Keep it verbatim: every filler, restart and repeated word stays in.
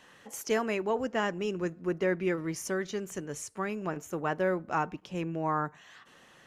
Stalemate, what would that mean? Would would there be a resurgence in the spring once the weather uh, became more